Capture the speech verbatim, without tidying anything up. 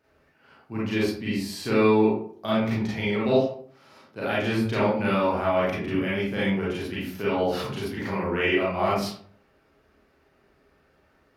would just be so uncontainable that I just don't know how I could do anything but just be filled, just become a rage, a monster.